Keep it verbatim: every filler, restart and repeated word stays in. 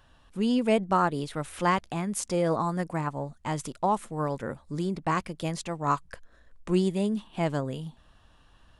Three red bodies were flat and still on the gravel as the off-worlder leaned back against a rock, breathing heavily.